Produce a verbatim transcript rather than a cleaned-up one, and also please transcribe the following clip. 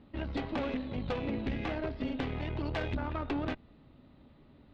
Se foi, então me fizeram assim, dentro dessa armadura.